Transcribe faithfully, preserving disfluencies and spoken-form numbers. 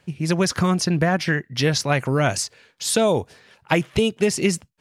He's a Wisconsin Badger, just like Russ. So I think this is